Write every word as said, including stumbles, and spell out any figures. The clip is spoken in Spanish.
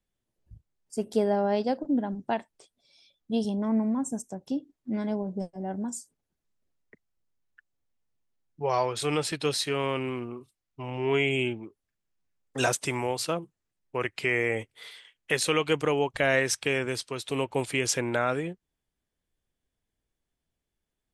Se quedaba ella con gran parte. Yo dije, no, no más, hasta aquí. No le volví a hablar más. Wow, es una situación muy lastimosa porque eso lo que provoca es que después tú no confíes en nadie.